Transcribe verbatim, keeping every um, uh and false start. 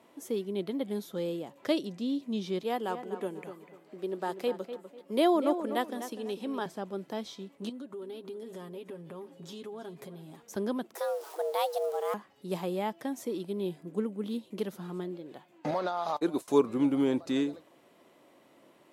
sai gine dandalin soyayya kai idi Nigeria labu dondo bin ba kai ba ne wono kunda kan sigine himma sabon tashi ginga donai dinga ganai dondon jiro waran kaneya sanga mat kan kunda kin bara ya haya kan sai igine gulguli girfa hamandinda mona irga for dumdumente